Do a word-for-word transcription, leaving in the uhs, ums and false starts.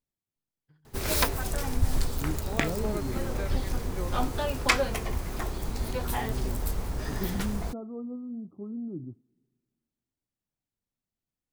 Amtaki koru. Bir hayatı. Bilgisayarda oynadığın ilk oyun neydi?